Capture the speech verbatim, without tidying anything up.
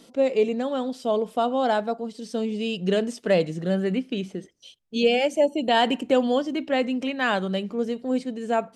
ele não é um solo favorável à construção de grandes prédios, grandes edifícios. E essa é a cidade que tem um monte de prédio inclinado, né? Inclusive com risco de desa-